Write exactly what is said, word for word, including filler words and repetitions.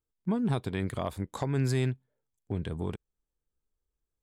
Man hatte den Grafen kommen sehen, und er wurde